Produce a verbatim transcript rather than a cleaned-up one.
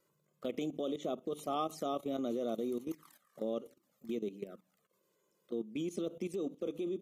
Cutting polish आपको साफ साफ यहाँ नजर आ रही होगी। और ये देखिए आप, तो बीस रत्ती से ऊपर के भी